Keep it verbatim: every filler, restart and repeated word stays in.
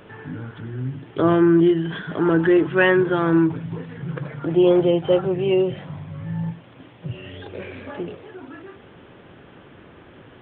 Um, these are my great friends, um, D N J Tech Reviews.